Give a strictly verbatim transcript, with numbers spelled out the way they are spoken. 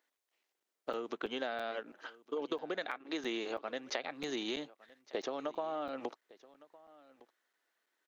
Ừ, kiểu như là tôi tôi không biết nên ăn cái gì hoặc là nên tránh ăn cái gì ấy, để cho nó có mục